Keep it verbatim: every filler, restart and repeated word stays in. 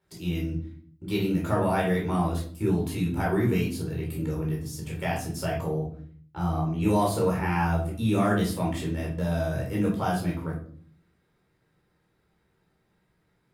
in getting the carbohydrate molecule to pyruvate so that it can go into the citric acid cycle. Um, you also have E R dysfunction, that the endoplasmic